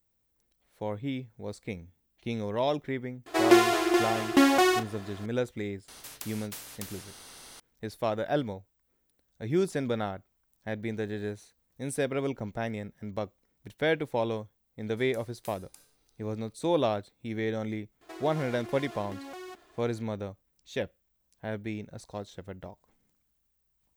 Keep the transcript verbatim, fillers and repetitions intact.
For he was king. King over all creeping, crawling, flying, things of Judge Miller's plays, humans inclusive. His father Elmo, a huge Saint Bernard, had been the judge's inseparable companion and buck, but fair to follow in the way of his father. He was not so large, he weighed only one hundred forty pounds, for his mother, Shep, had been a Scotch Shepherd dog.